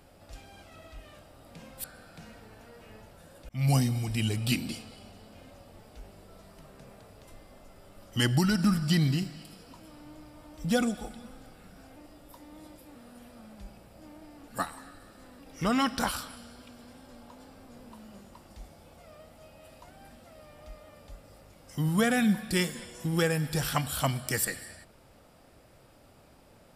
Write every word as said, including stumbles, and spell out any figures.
mooy mu di la gindi mais bu la dul gindi jaru ko waaw looloo tax werante werante xam-xam kese